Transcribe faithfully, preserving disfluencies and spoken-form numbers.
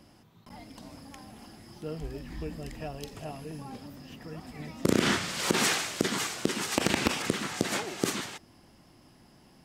So it's quite like how it, how it is, straight through.